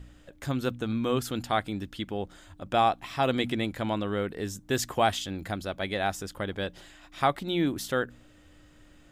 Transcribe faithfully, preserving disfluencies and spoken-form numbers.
comes up the most when talking to people about how to make an income on the road is this question comes up. I get asked this quite a bit. How can you start